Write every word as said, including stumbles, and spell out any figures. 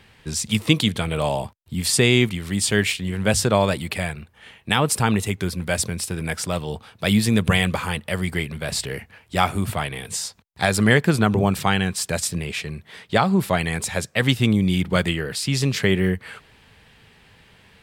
is you think you've done it all. You've saved, you've researched, and you've invested all that you can. Now it's time to take those investments to the next level by using the brand behind every great investor, Yahoo Finance. As America's number one finance destination, Yahoo Finance has everything you need, whether you're a seasoned trader